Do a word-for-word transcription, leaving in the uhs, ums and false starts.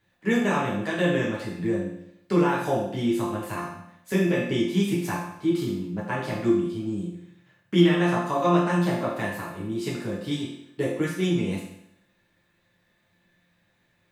เรื่องราวเนี่ยมันก็ดำเนินมาถึงเดือนตุลาคมปีสองพันสามซึ่งเป็นปีที่สิบสามที่ทีมมาตั้งแคมป์ดูหมีที่นี่ปีนั้นนะครับเขาก็มาตั้งแคมป์กับแฟนสาวเอมี่เช่นเคยที่ The Grizzly Maze